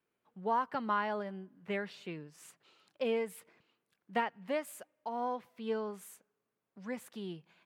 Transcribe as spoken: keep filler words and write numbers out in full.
walk a mile in their shoes, is that this all feels risky